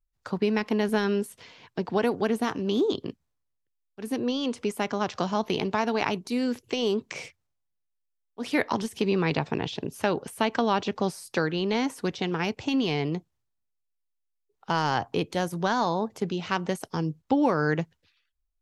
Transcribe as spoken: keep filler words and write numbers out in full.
coping mechanisms? Like, what, what does that mean? What does it mean to be psychological healthy? And by the way, I do think, well, here, I'll just give you my definition. So psychological sturdiness, which in my opinion, uh, it does well to be, have this on board